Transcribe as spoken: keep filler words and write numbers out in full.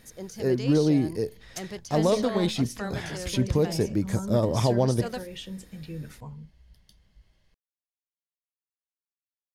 Intimidation, it really, it, and potential I love the way she she puts it because uh, how one of the decorations and uniform.